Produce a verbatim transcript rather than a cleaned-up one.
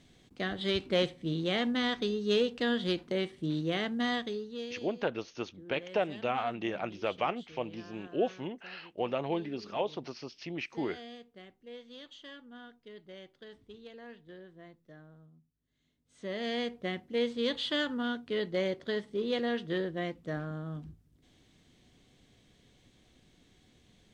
Quand j'étais fille à marier, quand j'étais fille à marier. Ich runter, das, das backt dann da an, die, an dieser Wand von diesem Ofen und dann holen die das raus und das ist ziemlich cool. C'est un plaisir charmant que d'être fille à l'âge de vingt ans. C'est un plaisir charmant que d'être fille à l'âge de vingt ans.